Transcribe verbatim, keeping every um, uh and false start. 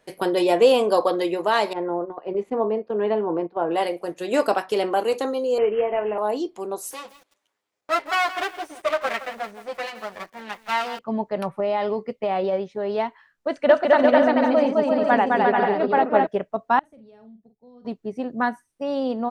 cuando ella venga o cuando yo vaya, no, no, en ese momento no era el momento de hablar, encuentro yo, capaz que la embarré también y debería haber hablado ahí, pues no sé. Pues no, creo que sí está lo correcto, entonces sí que la encontraste en la calle, como que no fue algo que te haya dicho ella, pues creo que también es algo difícil para, para, para, para cualquier papá, sería un poco difícil, más si no